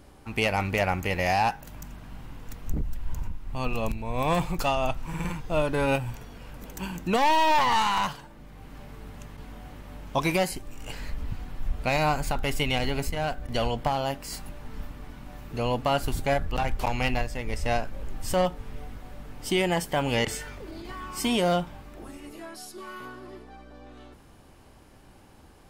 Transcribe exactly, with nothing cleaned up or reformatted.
Hampir, hampir ya. Alamak, kak, ada. No. Oke guys, kayak sampai sini aja guys ya. Jangan lupa like, jangan lupa subscribe, like, comment dan share guys ya. So, see you next time guys. See ya.